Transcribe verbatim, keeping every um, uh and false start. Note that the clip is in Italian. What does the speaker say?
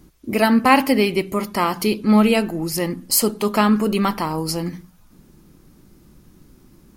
Gran parte dei deportati morì a Gusen, sotto campo di Mauthausen.